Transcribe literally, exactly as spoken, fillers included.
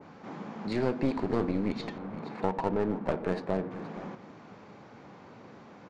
G Y P could not be reached for comment by press time.